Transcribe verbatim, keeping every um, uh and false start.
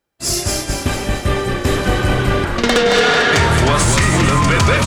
Et voici le bébé.